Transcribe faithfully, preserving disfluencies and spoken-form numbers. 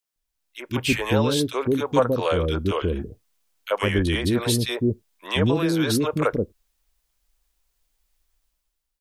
и подчинялась только Барклаю де Толли. Об ее деятельности не было известно практически.